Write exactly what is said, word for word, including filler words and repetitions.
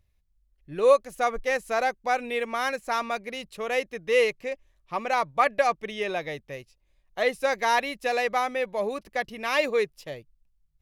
लोकसभकेँ सड़क पर निर्माण सामग्री छोड़ैत देखि हमरा बड्ड अप्रिय लगैत अछि। एहिसँ गाड़ी चलयबामे बहुत कठिनाइ होइत छैक।